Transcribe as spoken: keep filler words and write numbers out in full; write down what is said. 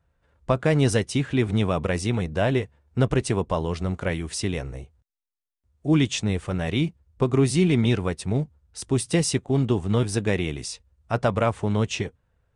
пока не затихли в невообразимой дали на противоположном краю Вселенной. Уличные фонари погрузили мир во тьму, спустя секунду вновь загорелись, отобрав у ночи